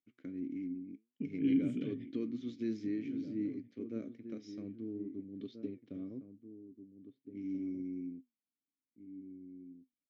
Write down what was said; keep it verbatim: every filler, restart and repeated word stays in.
Cara, e e renegar Pois to é. todos os desejos e e toda a tentação do do mundo ocidental e